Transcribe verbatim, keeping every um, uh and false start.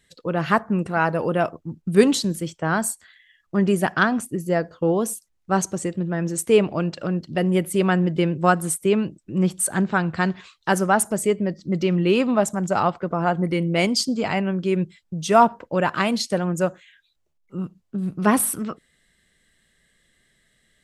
oder hatten gerade oder wünschen sich das. Und diese Angst ist sehr groß. Was passiert mit meinem System? Und, und wenn jetzt jemand mit dem Wort System nichts anfangen kann, also was passiert mit, mit dem Leben, was man so aufgebaut hat, mit den Menschen, die einen umgeben, Job oder Einstellungen, so, was...